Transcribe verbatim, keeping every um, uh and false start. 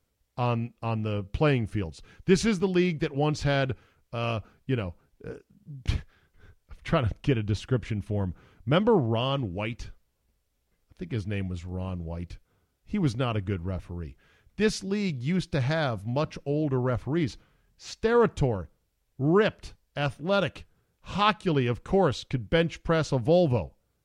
on on the playing fields. This is the league that once had, uh, you know, uh, I'm trying to get a description for him. Remember Ron White? I think his name was Ron White. He was not a good referee. This league used to have much older referees. Steratore, ripped, athletic. Hockley, of course, could bench press a Volvo.